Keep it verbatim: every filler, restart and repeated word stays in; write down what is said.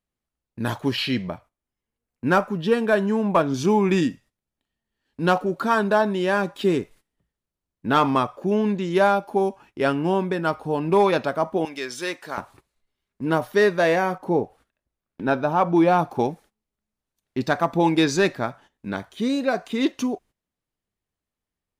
na kushiba na kujenga nyumba nzuri na kukaa ndani yake, na makundi yako ya ng'ombe na kondoo yatakapoongezeka, na fedha yako na dhahabu yako itakapoongezeka, na kila kitu